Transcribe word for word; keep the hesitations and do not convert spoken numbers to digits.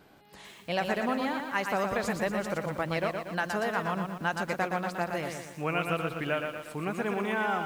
En la ceremonia ha estado presente nuestro compañero Nacho de Gamón. Nacho, ¿qué tal? Buenas tardes. Buenas tardes, Pilar. Fue una ceremonia